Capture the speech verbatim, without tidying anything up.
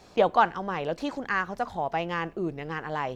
เดี๋ยวก่อนเอาใหม่แล้วที่คุณอาเขาจะขอไปงานอื่นเนี่ยงานอะไร